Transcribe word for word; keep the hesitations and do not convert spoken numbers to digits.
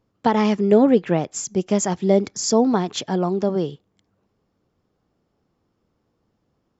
But I have no regrets because I've learned so much along the way.